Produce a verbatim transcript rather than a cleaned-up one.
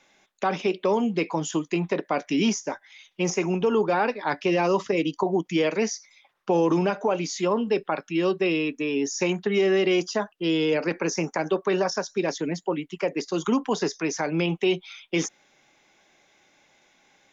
tarjetón de consulta interpartidista. En segundo lugar, ha quedado Federico Gutiérrez por una coalición de partidos de, de centro y de derecha, eh, representando pues las aspiraciones políticas de estos grupos, especialmente el